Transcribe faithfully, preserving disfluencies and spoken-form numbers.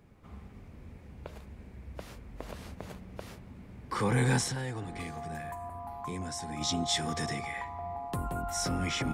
これが最後の警告だ。今すぐ一日を出ていけ。その日も